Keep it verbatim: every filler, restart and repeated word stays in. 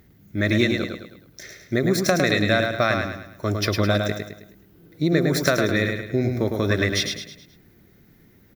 Meriendo. Me gusta merendar pan con chocolate y me gusta beber un poco de leche.